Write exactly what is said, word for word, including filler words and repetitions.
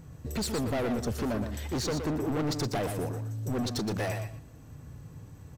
The peaceful environment of Finland is something one needs to die for, one needs to be there.